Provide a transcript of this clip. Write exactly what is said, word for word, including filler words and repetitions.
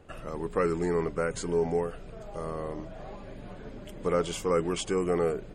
Uh, we're probably lean on the backs a little more. Um, but I just feel like we're still going to